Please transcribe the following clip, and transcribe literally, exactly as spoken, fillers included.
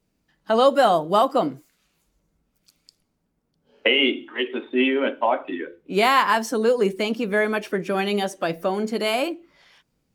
Hello, Bill. Welcome. Hey, great to see you and talk to you. Yeah, absolutely. Thank you very much for joining us by phone today.